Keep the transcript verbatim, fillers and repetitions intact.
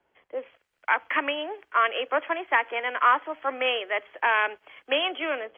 this upcoming on April twenty-second, and also for May. That's um, May and June. It's